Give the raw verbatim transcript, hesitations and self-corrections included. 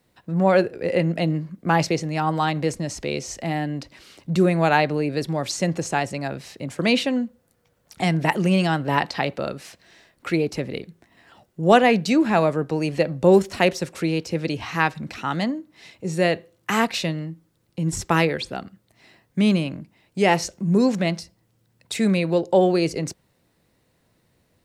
more in, in my space, in the online business space, and doing what I believe is more synthesizing of information and that leaning on that type of creativity. What I do, however, believe that both types of creativity have in common is that action inspires them. Meaning, yes, movement to me will always inspire.